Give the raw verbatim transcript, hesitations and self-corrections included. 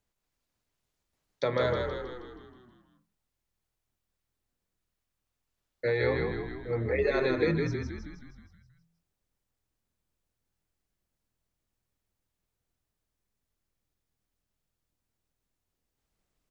تمام. ايوه، من بعيد عن البيت.